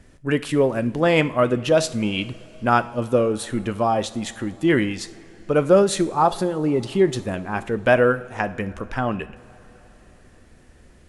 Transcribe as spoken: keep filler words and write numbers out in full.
Ridicule and blame are the just meed, not of those who devised these crude theories, but of those who obstinately adhered to them after better had been propounded.